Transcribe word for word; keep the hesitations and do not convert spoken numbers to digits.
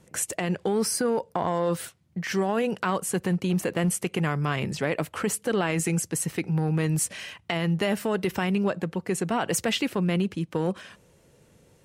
and also of drawing out certain themes that then stick in our minds, right? Of crystallizing specific moments and therefore defining what the book is about, especially for many people